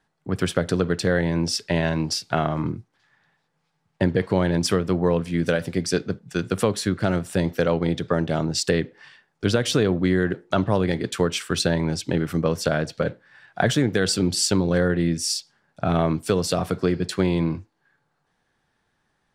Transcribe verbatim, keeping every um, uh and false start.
with respect to libertarians and um, and Bitcoin and sort of the worldview that I think exists. The, the, the folks who kind of think that, oh, we need to burn down the state. There's actually a weird, I'm probably going to get torched for saying this maybe from both sides, but I actually think there's some similarities um, philosophically between